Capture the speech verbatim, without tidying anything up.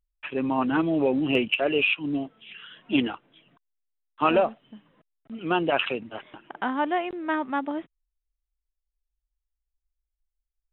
قهرمانم و با اون هیکلشون و اینا. حالا من در خدمتم. حالا این مباحث